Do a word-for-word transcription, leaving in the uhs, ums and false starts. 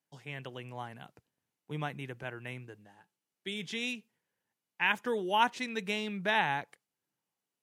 handling lineup. We might need a better name than that. B G, after watching the game back,